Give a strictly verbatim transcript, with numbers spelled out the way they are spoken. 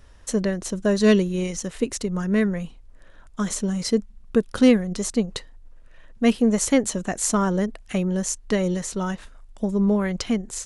Incidents of those early years are fixed in my memory, isolated but clear and distinct, making the sense of that silent, aimless, dayless life all the more intense.